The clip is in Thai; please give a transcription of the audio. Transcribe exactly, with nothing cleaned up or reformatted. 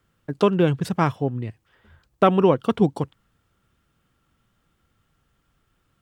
ต้นเดือนพฤษภาคมเนี่ยตำรวจก็ถูกกด